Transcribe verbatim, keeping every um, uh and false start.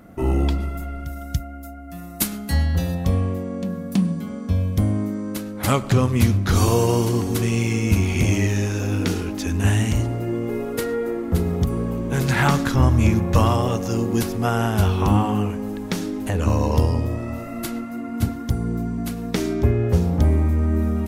How come you called me here tonight? And how come you bother with my heart at all?